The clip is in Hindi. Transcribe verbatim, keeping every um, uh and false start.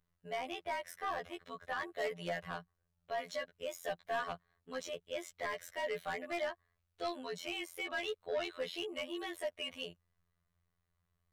मैंने टैक्स का अधिक भुगतान कर दिया था, पर जब इस सप्ताह मुझे इस टैक्स का रिफंड मिला तो मुझे इससे बड़ी कोई खुशी नहीं मिल सकती थी।